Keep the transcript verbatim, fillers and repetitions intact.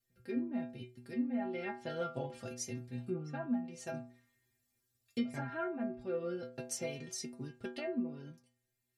begynde med at bede, begynde med at lære fadervor for eksempel. Mm. Så er man ligesom, ja. Så har man prøvet at tale til Gud på den måde.